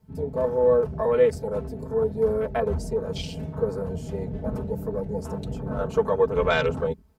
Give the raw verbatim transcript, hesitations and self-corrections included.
ahol, ahol észrevettük, hogy elég széles közönség nem tudja fogadni ezt a kicsit. Nem sokan voltak a városban.